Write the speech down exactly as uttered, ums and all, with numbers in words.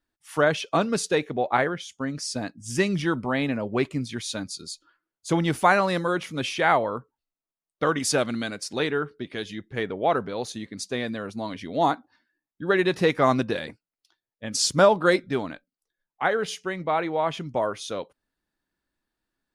fresh, unmistakable Irish Spring scent zings your brain and awakens your senses. So when you finally emerge from the shower thirty-seven minutes later, because you pay the water bill so you can stay in there as long as you want, you're ready to take on the day and smell great doing it. Irish Spring Body Wash and Bar Soap.